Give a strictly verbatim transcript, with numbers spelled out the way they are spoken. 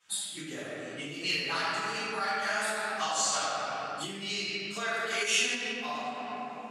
You get it. You need a not doing broadcast, I'll stop. You need clarification, I'll